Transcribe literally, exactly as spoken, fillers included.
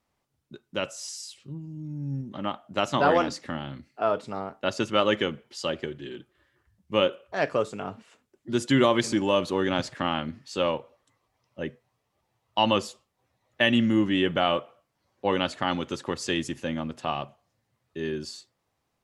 That's I'm not. That's not that organized one, crime. Oh, it's not. That's just about like a psycho dude. But yeah, close enough. This dude obviously loves organized crime, so like almost any movie about organized crime with this Scorsese thing on the top is